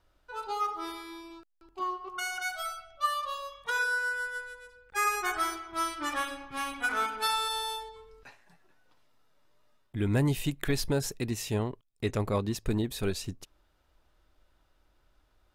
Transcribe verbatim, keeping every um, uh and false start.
Le magnifique Christmas Edition est encore disponible sur le site